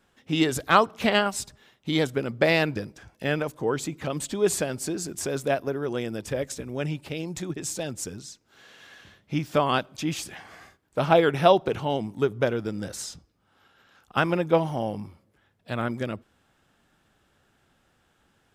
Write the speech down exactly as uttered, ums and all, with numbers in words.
He is outcast. He has been abandoned. And of course, he comes to his senses. It says that literally in the text. And when he came to his senses, he thought, geez, the hired help at home lived better than this. I'm going to go home and I'm going to